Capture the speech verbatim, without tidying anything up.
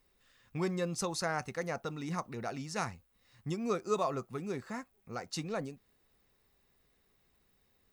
Nguyên nhân sâu xa thì các nhà tâm lý học đều đã lý giải. Những người ưa bạo lực với người khác lại chính là những